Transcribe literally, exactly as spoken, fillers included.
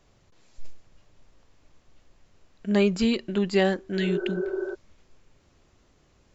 найди дудя на ютуб